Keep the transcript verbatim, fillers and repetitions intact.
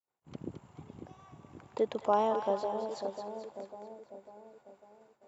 Ты тупая, оказывается.